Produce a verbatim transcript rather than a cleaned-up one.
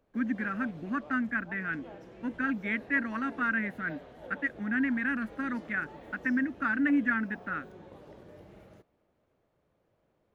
ਕੁਝ ਗ੍ਰਾਹਕ ਬਹੁਤ ਤੰਗ ਕਰਦੇ ਹਨ। ਉਹ ਕੱਲ ਗੇਟ ਤੇ ਰੌਲਾ ਪਾ ਰਹੇ ਸਨ ਅਤੇ ਉਹਨਾਂ ਨੇ ਮੇਰਾ ਰਸਤਾ ਰੋਕਿਆ ਅਤੇ ਮੈਨੂੰ ਘਰ ਨਹੀਂ ਜਾਣ ਦਿੱਤਾ।